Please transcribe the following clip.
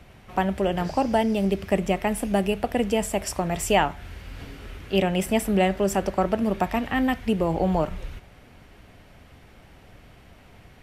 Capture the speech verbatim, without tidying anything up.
delapan puluh enam korban yang dipekerjakan sebagai pekerja seks komersial. Ironisnya, sembilan puluh satu korban merupakan anak di bawah umur.